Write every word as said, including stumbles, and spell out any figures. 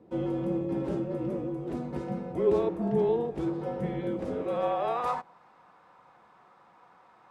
Will I promise him that I